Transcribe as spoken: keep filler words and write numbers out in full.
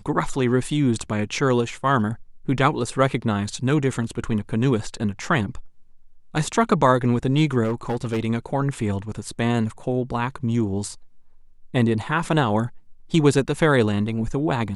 gruffly refused by a churlish farmer, who doubtless recognized no difference between a canoeist and a tramp, I struck a bargain with a Negro cultivating a cornfield with a span of coal-black mules, and in half an hour he was at the ferry landing with a wagon